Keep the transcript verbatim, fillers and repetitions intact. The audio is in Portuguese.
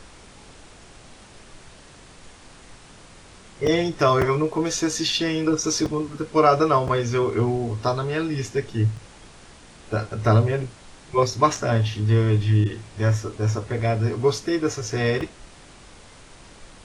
É, então, eu não comecei a assistir ainda essa segunda temporada, não, mas eu, eu tá na minha lista aqui. Tá, tá na minha lista. Gosto bastante de, de- dessa, dessa pegada. Eu gostei dessa série.